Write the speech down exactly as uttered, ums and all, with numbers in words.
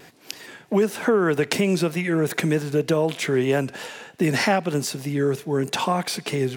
With her, the kings of the earth committed adultery, and the inhabitants of the earth were intoxicated